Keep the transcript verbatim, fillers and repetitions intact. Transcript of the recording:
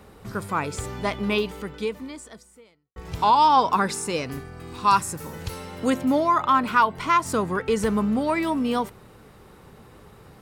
sacrifice that made forgiveness of sin, all our sin, possible. With more on how Passover is a memorial meal